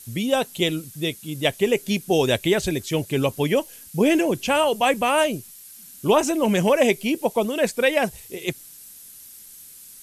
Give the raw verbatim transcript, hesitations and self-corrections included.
vida que de, de aquel equipo, de aquella selección que lo apoyó, bueno, chao, bye bye. Lo hacen los mejores equipos cuando una estrella... Eh,